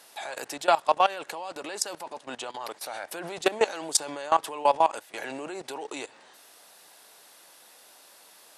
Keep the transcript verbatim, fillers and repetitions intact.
تجاه قضايا الكوادر ليس فقط بالجمارك، صحيح. بل في جميع المسميات والوظائف، يعني نريد رؤية